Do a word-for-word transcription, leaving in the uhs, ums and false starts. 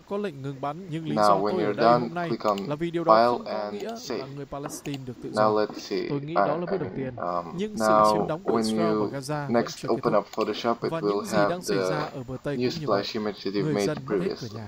có lệnh ngừng bắn, nhưng lý do tôi ở đây done, hôm nay là vì điều đó không có nghĩa là người Palestine được tự do. Tôi nghĩ đó là bước đầu tiên. Um, nhưng sự chiếm đóng của Israel và Gaza vẫn chưa kết thúc, và những gì đang xảy ra ở bờ Tây cũng như vậy. Người dân mất hết cửa nhà.